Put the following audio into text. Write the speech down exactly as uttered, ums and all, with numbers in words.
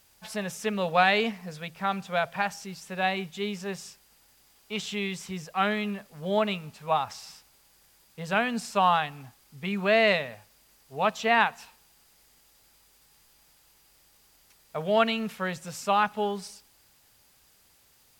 In a similar way, as we come to our passage today, Jesus issues his own warning to us, his own sign, beware, watch out. A warning for his disciples